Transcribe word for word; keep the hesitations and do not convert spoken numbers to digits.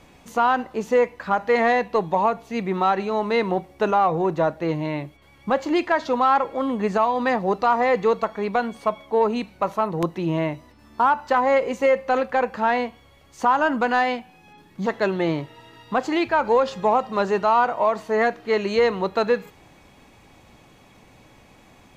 इंसान इसे खाते हैं तो बहुत सी बीमारियों में मुब्तला हो जाते हैं। मछली का शुमार उन ग़िज़ाओं में होता है जो तकरीबन सबको ही पसंद होती हैं। आप चाहे इसे तल कर खाएँ, सालन बनाएं शक्ल में। मछली का गोश्त बहुत मज़ेदार और सेहत के लिए मुतअद्दिद